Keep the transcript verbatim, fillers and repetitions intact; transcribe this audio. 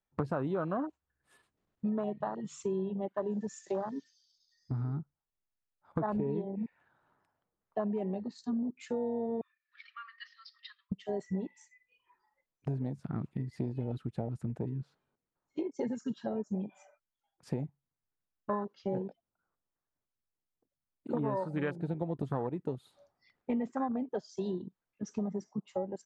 Pesadillo, ¿no? Metal, sí, metal industrial. Ajá. Ok. También, también me gusta mucho, últimamente estoy escuchando mucho de Smiths. The Smiths, ah, ok, sí, yo he escuchado bastante de ellos. Sí, sí has escuchado de Smiths. Sí. Ok, Eh, ¿Y esos dirías como que son como tus favoritos? en este momento sí, los que más escucho, los